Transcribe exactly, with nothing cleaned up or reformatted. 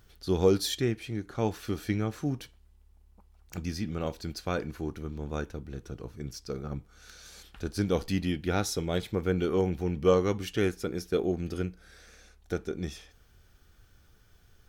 so Holzstäbchen gekauft für Fingerfood. Die sieht man auf dem zweiten Foto, wenn man weiterblättert auf Instagram. Das sind auch die, die, die hast du manchmal, wenn du irgendwo einen Burger bestellst, dann ist der oben drin. Das, das nicht.